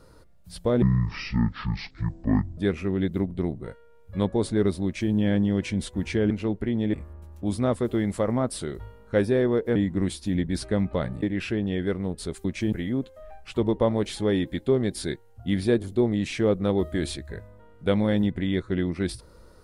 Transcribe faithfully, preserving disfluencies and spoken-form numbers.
спали и всячески поддерживали друг друга. Но после разлучения они очень скучали. Энджел приняли. Узнав эту информацию, хозяева Элли грустили без компании. Решение вернуться в кучей приют, чтобы помочь своей питомице и взять в дом еще одного песика. Домой они приехали уже с